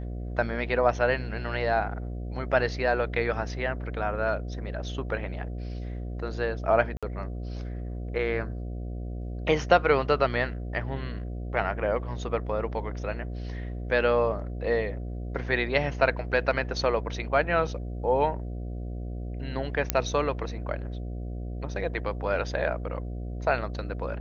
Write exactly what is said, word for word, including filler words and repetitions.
también me quiero basar en, en una idea muy parecida a lo que ellos hacían, porque la verdad se mira súper genial. Entonces, ahora es mi turno. Eh, esta pregunta también es un, bueno, creo que es un superpoder un poco extraño, pero eh, ¿preferirías estar completamente solo por cinco años o nunca estar solo por cinco años? No sé qué tipo de poder sea, pero sale la opción de poder.